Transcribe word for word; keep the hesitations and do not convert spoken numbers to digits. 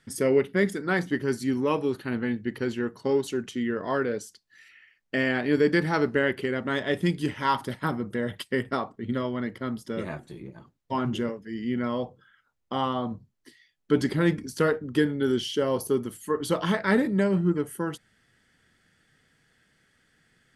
So which makes it nice because you love those kind of venues because you're closer to your artist. And, you know, they did have a barricade up. And I, I think you have to have a barricade up, you know, when it comes to, you have to, yeah. Bon Jovi, you know. Um, but to kind of start getting into the show. So the first, so I, I didn't know who the first